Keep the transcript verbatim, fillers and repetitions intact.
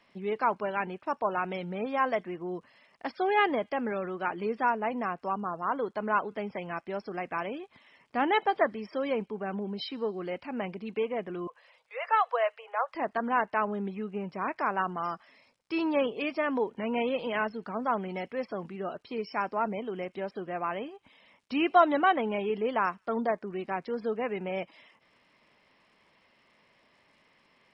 ရွေးကောက်ပွဲကနေထွက်ပေါ်လာမယ့်မဲရလဒ်တွေကိုအစိုးရနဲ့တပ်မတော်တို့ကလေးစားလိုက်နာသွားမှာပါလို့သမ္မတဦးသိန်းစိန်ကပြောဆိုလိုက်ပါတယ်။ဒါနဲ့ပတ်သက်ပြီးစိုးရိမ်ပူပန်မှုမရှိဖို့ကိုလည်းထပ်မံကတိပေးခဲ့သလိုရွေးကောက်ပွဲပြီးနောက်ထပ်သမ္မတတာဝန်မယူခင်ကြားကာလမှာတည်ငြိမ်အေးချမ်းမှုနိုင်ငံရေးအင်အားစုခေါင်းဆောင်တွေနဲ့တွေ့ဆုံပြီးတော့အဖြေရှာသွားမယ်လို့လည်းပြောဆိုခဲ့ပါတယ်။ဒီအပေါ်မြန်မာနိုင်ငံရေးလေးလာသုံးသပ်သူတွေကကြိုဆိုခဲ့ပေမဲ့